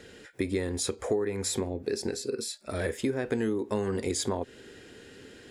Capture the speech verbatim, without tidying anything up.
begin supporting small businesses. Uh, if you happen to own a small